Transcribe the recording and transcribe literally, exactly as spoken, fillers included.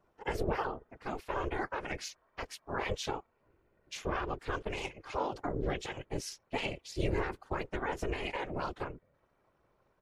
as well the co-founder of an ex experiential travel company called Origin Escapes. You have quite the resume, and welcome.